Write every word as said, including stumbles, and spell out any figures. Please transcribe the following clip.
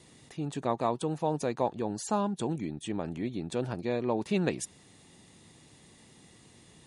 天主教教宗方濟各用三種原住民語言進行嘅露天彌撒。